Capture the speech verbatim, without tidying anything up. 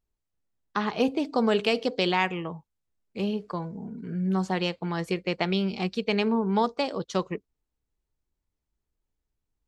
Ah, este es como el que hay que pelarlo. Es con, no sabría cómo decirte. También aquí tenemos mote o choclo.